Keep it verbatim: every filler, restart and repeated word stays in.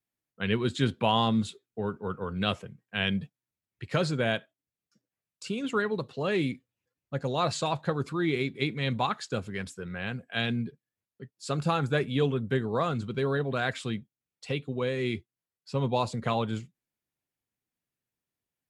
and it was just bombs or, or, or nothing. And because of that, teams were able to play like a lot of soft cover three, eight, eight man box stuff against them, man. And like sometimes that yielded big runs, but they were able to actually take away some of Boston College's